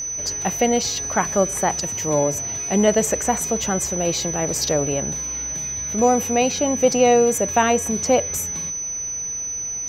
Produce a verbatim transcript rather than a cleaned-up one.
A finished, crackled set of drawers, another successful transformation by Rust-Oleum. For more information, videos, advice and tips,